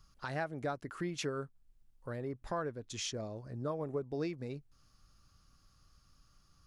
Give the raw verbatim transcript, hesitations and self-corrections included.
I haven't got the creature or any part of it to show, and no one would believe me.